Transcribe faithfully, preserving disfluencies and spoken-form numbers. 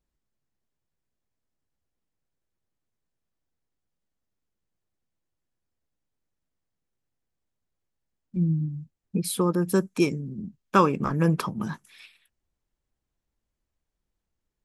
嗯，你说的这点倒也蛮认同的。